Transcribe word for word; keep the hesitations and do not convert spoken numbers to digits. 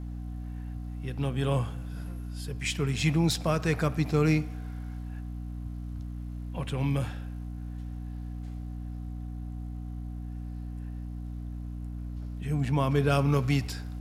Jedno bylo z epištoly Židům z páté kapitoly o tom, že už máme dávno být